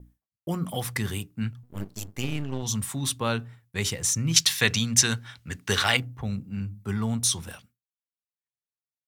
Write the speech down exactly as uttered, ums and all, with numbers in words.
unaufgeregten und ideenlosen Fußball, welcher es nicht verdiente, mit drei Punkten belohnt zu werden.